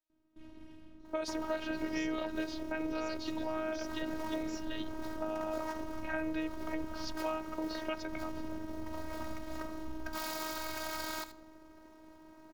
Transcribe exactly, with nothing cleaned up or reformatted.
First impressions review of this Fender Squier uh, candy pink sparkle Stratocaster.